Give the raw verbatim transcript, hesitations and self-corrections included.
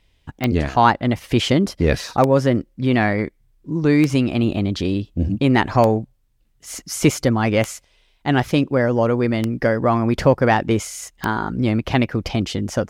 and yeah. tight and efficient. Yes. I wasn't, you know, losing any energy mm-hmm. in that whole s- system, I guess. And I think where a lot of women go wrong, and we talk about this, um, you know, mechanical tension. So